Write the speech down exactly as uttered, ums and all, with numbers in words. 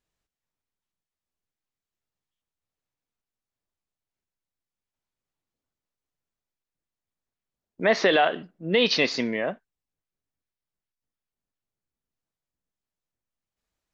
Mesela ne içine sinmiyor?